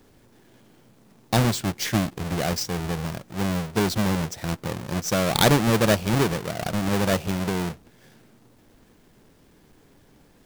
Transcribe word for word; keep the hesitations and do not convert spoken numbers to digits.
almost retreat and be isolated in that when those moments happen. And so I don't know that I handled it well. I don't know that I handled